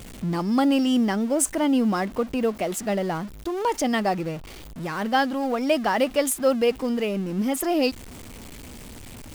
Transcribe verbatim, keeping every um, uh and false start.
ನಮ್ಮನೆಲಿ ನಂಗೋಸ್ಕರ ನೀವ್ ಮಾಡ್ಕೊಟ್ಟಿರೋ ಕೆಲ್ಸಗಳೆಲ್ಲ ತುಂಬಾ ಚೆನ್ನಾಗಾಗಿವೆ. ಯಾರ್ಗಾದ್ರೂ ಒಳ್ಳೆ ಗಾರೆ ಕೆಲ್ಸದೋರ್ ಬೇಕೂಂದ್ರೆ ನಿಮ್ ಹೆಸ್ರೇ ಹೇಳ್